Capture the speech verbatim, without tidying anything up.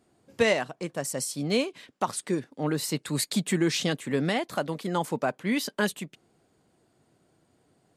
Père est assassiné parce que, on le sait tous, qui tue le chien tue le maître, donc il n'en faut pas plus. Un stupide.